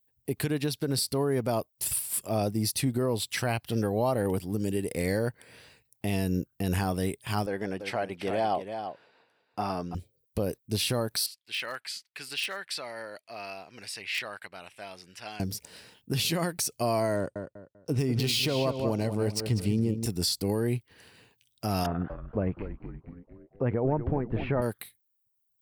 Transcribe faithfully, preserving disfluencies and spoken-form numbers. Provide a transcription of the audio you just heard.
It could have just been a story about uh, these two girls trapped underwater with limited air, and and how they how they're going to try to get out. Get out. Um, but the sharks, the sharks, because the sharks are, uh, I'm going to say shark about a thousand times. The sharks are, they just show up whenever it's convenient to the story. Um, like, like at one point the shark